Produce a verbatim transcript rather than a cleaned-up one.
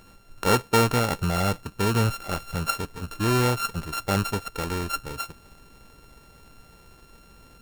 Goldberger admired the building's craftsmanship in curious and responsive gallery spaces.